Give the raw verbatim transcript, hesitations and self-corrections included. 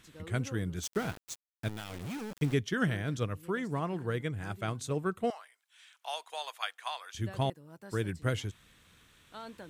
a country in distress. And now you can get your hands on a free Ronald Reagan half-ounce silver coin. All qualified callers who call rated precious...